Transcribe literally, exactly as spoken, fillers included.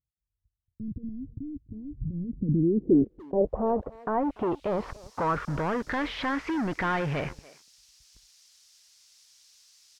International federation अर्थात आई के F korfball का शासी निकाय है।